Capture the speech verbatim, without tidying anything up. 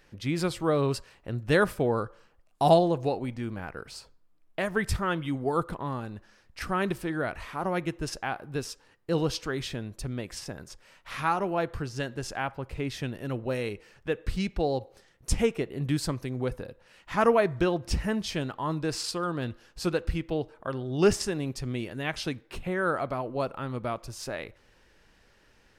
Jesus rose, and therefore all of what we do matters. Every time you work on trying to figure out, how do I get this this illustration to make sense? How do I present this application in a way that people take it and do something with it? How do I build tension on this sermon so that people are listening to me and they actually care about what I'm about to say?